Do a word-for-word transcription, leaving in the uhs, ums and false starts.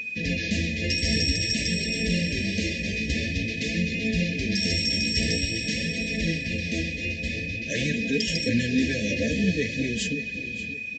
Hayırdır, önemli bir haber mi bekliyorsun?